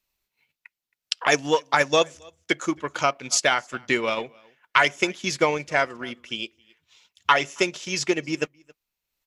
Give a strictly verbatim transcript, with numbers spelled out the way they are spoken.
I, lo I love the Cooper Kupp and Stafford duo. I think he's going to have a repeat. I think he's going to be the